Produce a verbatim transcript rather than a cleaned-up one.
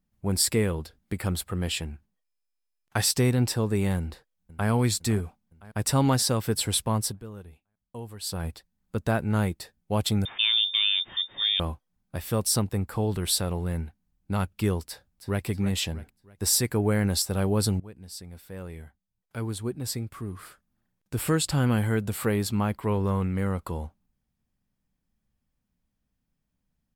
when scaled, becomes permission. I stayed until the end. I always do. I tell myself it's responsibility, oversight, but that night, watching the show, I felt something colder settle in, not guilt, recognition, the sick awareness that I wasn't witnessing a failure. I was witnessing proof. The first time I heard the phrase microloan miracle,